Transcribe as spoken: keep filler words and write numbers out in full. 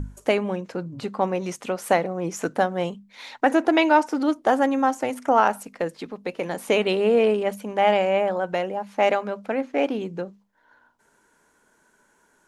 Gostei muito de como eles trouxeram isso também. Mas eu também gosto do- das animações clássicas, tipo Pequena Sereia, Cinderela, Bela e a Fera é o meu preferido.